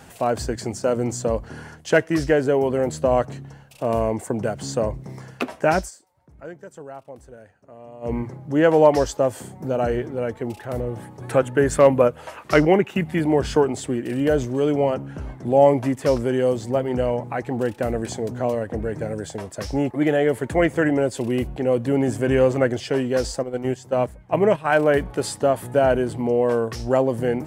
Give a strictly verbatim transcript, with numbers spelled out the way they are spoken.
five, six, and seven. So check these guys out while they're in stock um, from Depths. So that's, I think that's a wrap on today. Um, we have a lot more stuff that I that I can kind of touch base on, but I want to keep these more short and sweet. If you guys really want long, detailed videos, let me know. I can break down every single color. I can break down every single technique. We can hang out for twenty, thirty minutes a week, you know, doing these videos, and I can show you guys some of the new stuff. I'm going to highlight the stuff that is more relevant